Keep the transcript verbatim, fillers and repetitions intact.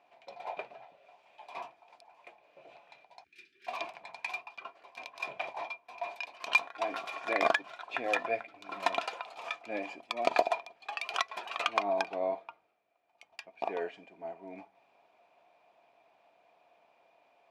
Place the chair back in the place it was. Now I'll go upstairs into my room.